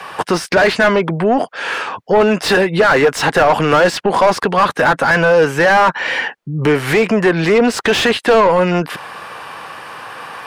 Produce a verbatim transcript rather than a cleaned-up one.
das gleichnamige Buch. Und äh, ja, jetzt hat er auch ein neues Buch rausgebracht. Er hat eine sehr bewegende Lebensgeschichte und